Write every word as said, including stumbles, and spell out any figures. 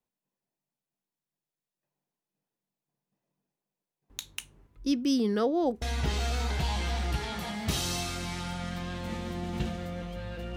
Ibi ìnáwó